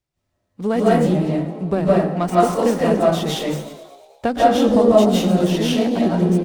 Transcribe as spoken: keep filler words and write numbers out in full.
Владимир Б. Московская двадцать шесть. Также было получено разрешение от